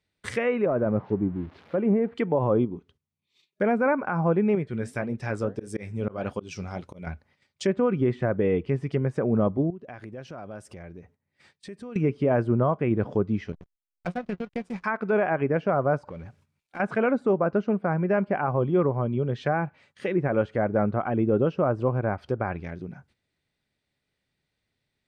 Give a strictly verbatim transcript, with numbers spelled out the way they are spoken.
خیلی آدم خوبی بود، ولی حیف که باهایی بود. به نظرم اهالی نمیتونستن این تضاد ذهنی رو برای خودشون حل کنن. چطور یه شبه کسی که مثل اونا بود عقیده‌شو عوض کرده؟ چطور یکی از اونا غیر خودی شده؟ اصلا چطور کسی حق داره عقیده‌شو عوض کنه؟ از خلال صحبتاشون فهمیدم که اهالی و روحانیون شهر خیلی تلاش کردن تا علی داداشو از راه رفته برگردونن.